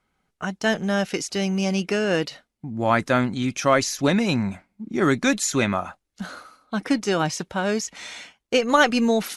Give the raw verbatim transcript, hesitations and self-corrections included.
I don't know if it's doing me any good. Why don't you try swimming? You're a good swimmer. I could do, I suppose. It might be more